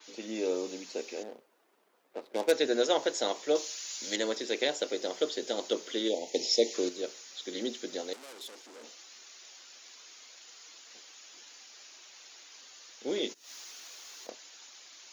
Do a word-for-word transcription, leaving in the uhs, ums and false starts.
Je t'ai dit euh, au début de sa carrière. Parce qu'en fait, Eden Hazard, en fait, c'est un flop, mais la moitié de sa carrière, ça n'a pas été un flop, c'était un top player. En fait, c'est ça qu'il faut dire. Parce que limite, tu peux te dire Neymar, ils sont fous. Oui.